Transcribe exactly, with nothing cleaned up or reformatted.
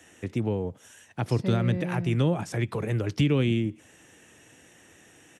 El tipo, afortunadamente, sí. atinó a salir corriendo al tiro y...